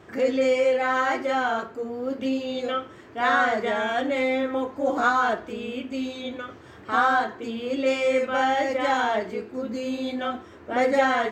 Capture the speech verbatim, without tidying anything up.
ગલે રાજા કૂદીનો રાજાને મોકુ હાથી દીનો હાથી લે બજાજ કૂદીનો બજાજ